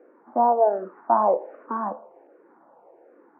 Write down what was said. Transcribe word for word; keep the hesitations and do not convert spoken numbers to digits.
seven five five